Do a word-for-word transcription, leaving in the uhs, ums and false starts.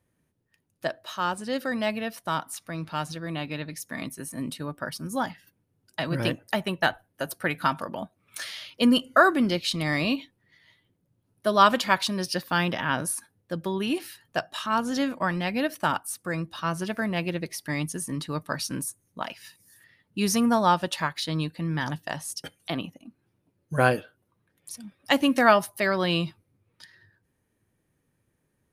that positive or negative thoughts bring positive or negative experiences into a person's life. I would right. think, I think that that's pretty comparable. In the Urban Dictionary, the law of attraction is defined as the belief that positive or negative thoughts bring positive or negative experiences into a person's life. Using the law of attraction, you can manifest anything. Right. So I think they're all fairly